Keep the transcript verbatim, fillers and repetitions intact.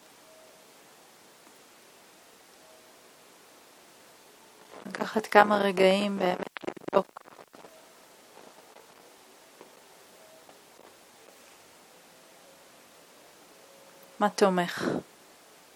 לקחת כמה רגעים באמת לבדוק מה תומך.